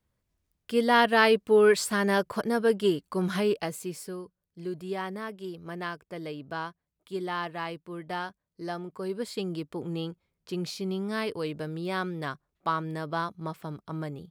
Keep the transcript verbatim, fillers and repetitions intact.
ꯀꯤꯂꯥ ꯔꯥꯏꯄꯨꯔ ꯁꯥꯟꯅ ꯈꯣꯠꯅꯕꯒꯤ ꯀꯨꯝꯍꯩ ꯑꯁꯤꯁꯨ ꯂꯨꯙꯤꯌꯥꯅꯥꯒꯤ ꯃꯅꯥꯛꯇ ꯂꯩꯕ ꯀꯤꯂꯥ ꯔꯥꯏꯄꯨꯔꯗ ꯂꯝꯀꯣꯏꯕꯁꯤꯡꯒꯤ ꯄꯨꯛꯅꯤꯡ ꯆꯤꯡꯁꯤꯟꯅꯤꯡꯉꯥꯏ ꯑꯣꯏꯕ ꯃꯤꯌꯥꯝꯅ ꯄꯥꯝꯅꯕ ꯃꯐꯝ ꯑꯃꯅꯤ꯫